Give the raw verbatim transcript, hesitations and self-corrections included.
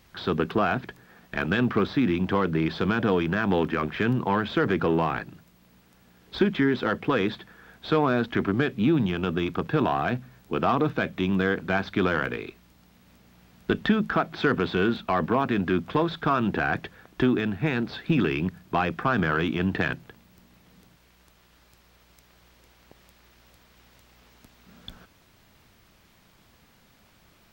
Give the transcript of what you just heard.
of the cleft, and then proceeding toward the cemento-enamel junction or cervical line. Sutures are placed so as to permit union of the papillae without affecting their vascularity. The two cut surfaces are brought into close contact to enhance healing by primary intent.